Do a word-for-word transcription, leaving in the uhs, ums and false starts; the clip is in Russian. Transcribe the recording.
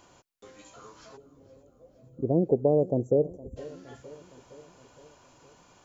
иван купала концерт